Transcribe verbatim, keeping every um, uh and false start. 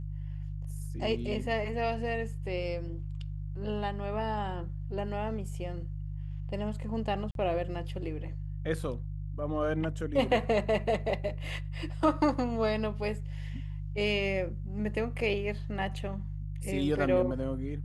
Ay, Sí, esa, esa va a ser este la nueva, la nueva misión. Tenemos que juntarnos para ver Nacho Libre. eso. Vamos a ver Nacho Libre. Bueno, pues eh, me tengo que ir, Nacho. Sí, Eh, yo también me pero tengo que ir.